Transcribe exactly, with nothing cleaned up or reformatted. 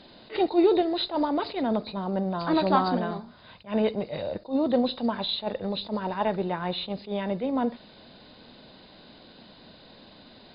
لكن قيود المجتمع ما فينا نطلع منها. انا طلعت منها. يعني قيود المجتمع الشرقي، المجتمع العربي اللي عايشين فيه، يعني دايما